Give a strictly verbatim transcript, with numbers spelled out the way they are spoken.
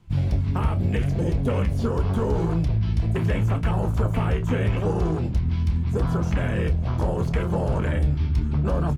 Haben nichts mit uns zu tun, sind längst verkauft für falschen Ruhm, sind so schnell groß geworden, nur noch